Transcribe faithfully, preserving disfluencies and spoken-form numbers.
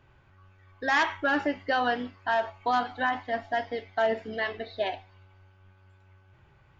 Black Rose is governed by a board of directors elected by its membership.